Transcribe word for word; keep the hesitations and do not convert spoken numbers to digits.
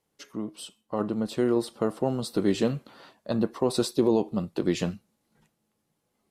Groups are the Materials Performance Division and the Process Development Division.